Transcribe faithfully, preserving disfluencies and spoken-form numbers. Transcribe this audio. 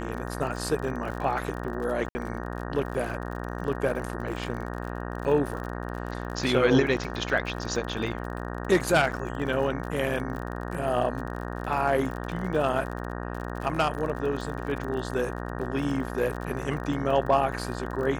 and it's not sitting in my pocket to where I can look that look that information over. So you're so, eliminating distractions essentially. Exactly, you know, and and um, I do not. I'm not one of those individuals that believe that an empty mailbox is a great